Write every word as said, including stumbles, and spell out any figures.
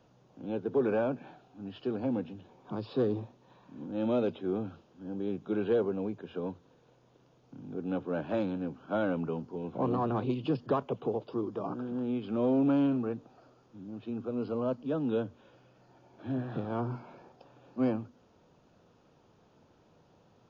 I got the bullet out, and he's still hemorrhaging. I see. And them other two, they'll be as good as ever in a week or so. Good enough for a hanging if Hiram don't pull through. Oh, no, no. He's just got to pull through, Doc. Uh, he's an old man, Brett. I've seen fellas a lot younger. Yeah. Well,